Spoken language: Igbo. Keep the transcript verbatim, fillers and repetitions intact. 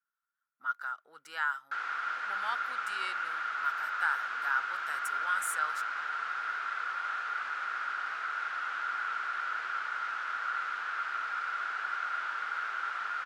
maka ụdị ahụ. Okpomọkụ dị elu maka taa ga-abụ thirty-one Celsius.